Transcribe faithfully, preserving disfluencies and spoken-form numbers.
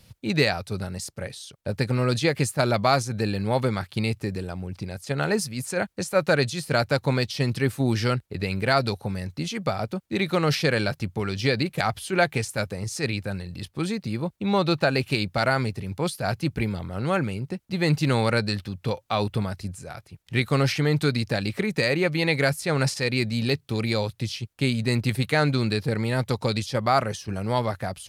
ideato da Nespresso. La tecnologia che sta alla base delle nuove macchinette della multinazionale svizzera è stata registrata come Centrifusion ed è in grado, come anticipato, di riconoscere la tipologia di capsula che è stata inserita nel dispositivo in modo tale che i parametri impostati prima manualmente diventino ora del tutto automatizzati. Il riconoscimento di tali criteri avviene grazie a una serie di lettori ottici che, identificando un determinato codice a barre sulla nuova capsula